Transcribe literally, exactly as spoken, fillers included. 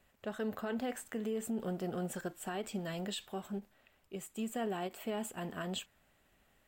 Doch im Kontext gelesen und in unsere Zeit hineingesprochen, ist dieser Leitvers ein Anspruch